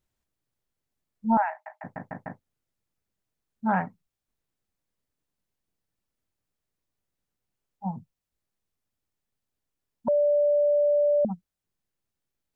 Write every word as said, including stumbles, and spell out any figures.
はい、はい、うん。